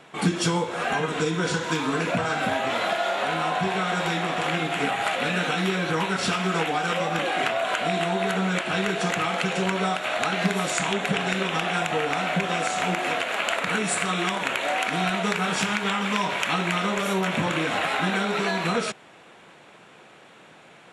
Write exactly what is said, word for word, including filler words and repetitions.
ോ അവിടെ ദൈവശക്തി വെളിപ്പെടാൻ പോകുക. എന്ന അധികാര ദൈവം തന്നിരിക്കുക. എന്റെ കയ്യിൽ രോഗശാന്തിയുടെ വരം തന്നിരിക്കുക. ഈ രോഗികളെ കൈവച്ച് പ്രാർത്ഥിച്ചു പോവുക. അത്ഭുത സൗഖ്യം ദൈവം നൽകാൻ പോകുക. അത്ഭുത സൗഖ്യം. നീ എന്ത് ദർശനം കാണുന്നോ അത് നിറവേറുവാൻ പോകുക. നിങ്ങളുടെ ദർശനം